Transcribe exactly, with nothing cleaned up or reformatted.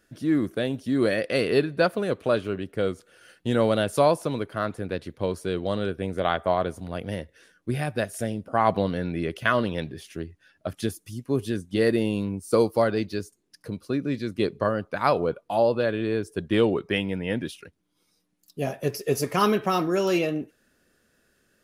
Thank you. Thank you. Hey, it is definitely a pleasure because, you know, when I saw some of the content that you posted, one of the things that I thought is I'm like, man, we have that same problem in the accounting industry of just people just getting so far. They just completely just get burnt out with all that it is to deal with being in the industry. Yeah, it's it's a common problem, really. And